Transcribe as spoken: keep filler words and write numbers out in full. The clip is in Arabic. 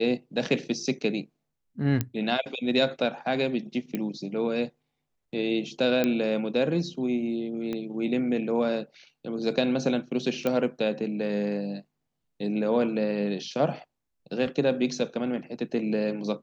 ايه داخل في السكه دي، امم. لان عارف ان دي اكتر حاجه بتجيب فلوس، اللي هو ايه، يشتغل مدرس وي- وي- ويلم اللي هو، اذا كان مثلا فلوس الشهر بتاعت ال- اللي هو ال- الشرح، غير كده بيكسب كمان من حته المذكرات